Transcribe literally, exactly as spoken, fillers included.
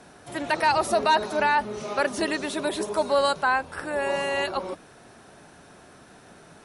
Jestem taka osoba, która bardzo lubi, żeby wszystko było tak... E,